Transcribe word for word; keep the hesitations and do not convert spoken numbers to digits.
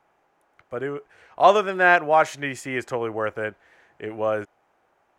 But it, other than that, Washington, D C is totally worth it. It was